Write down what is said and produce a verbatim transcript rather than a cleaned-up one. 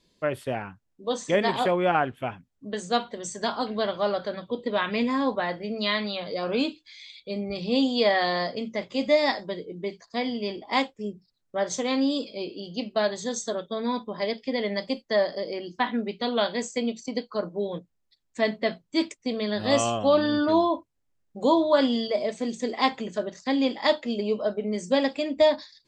ربع ساعة. بص كأنك ده شويها على الفحم. بالظبط، بس ده اكبر غلط انا كنت بعملها، وبعدين يعني قريت ان هي انت كده ب- بتخلي الاكل بعد شويه يعني يجيب بعد شويه سرطانات وحاجات كده، لانك انت الفحم بيطلع غاز ثاني اكسيد الكربون، فانت بتكتم الغاز اه ممكن. كله جوه ال- في ال- في الاكل، فبتخلي الاكل يبقى بالنسبه لك انت